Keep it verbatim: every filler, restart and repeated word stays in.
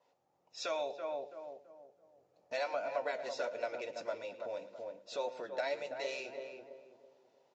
So, and I'm gonna, I'm gonna wrap this up, and I'm gonna get into my main point. So for Diamond Dave,